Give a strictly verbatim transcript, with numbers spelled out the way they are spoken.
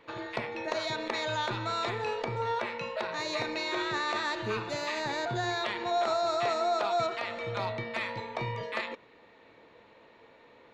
Kayame lamun ayame ati ketemu